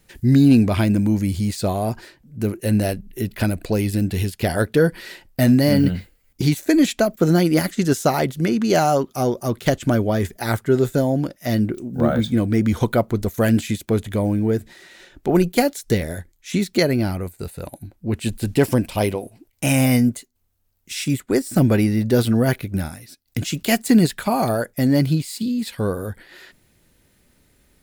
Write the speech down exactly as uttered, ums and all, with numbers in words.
meaning behind the movie he saw, the, and that it kind of plays into his character. And then mm-hmm. he's finished up for the night. He actually decides maybe I'll I'll, I'll catch my wife after the film and right. you know maybe hook up with the friends she's supposed to going with. But when he gets there, she's getting out of the film, which is a different title, and she's with somebody that he doesn't recognize. And she gets in his car, and then he sees her